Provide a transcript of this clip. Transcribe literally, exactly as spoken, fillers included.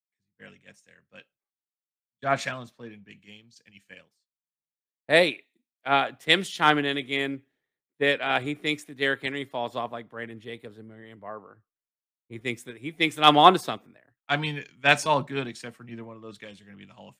because he barely gets there. But Josh Allen's played in big games, and he fails. Hey, uh, Tim's chiming in again that uh, he thinks that Derrick Henry falls off like Brandon Jacobs and Marion Barber. He thinks that he thinks that I'm onto something there. I mean, that's all good, except for neither one of those guys are going to be in the Hall of